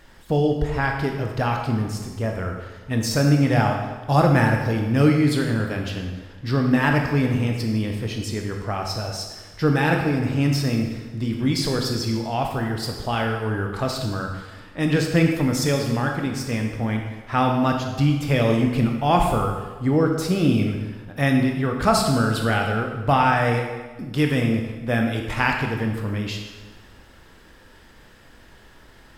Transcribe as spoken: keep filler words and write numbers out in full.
full packet of documents together and sending it out automatically, no user intervention, dramatically enhancing the efficiency of your process, dramatically enhancing the resources you offer your supplier or your customer. And just think from a sales and marketing standpoint, how much detail you can offer your team and your customers rather by giving them a packet of information.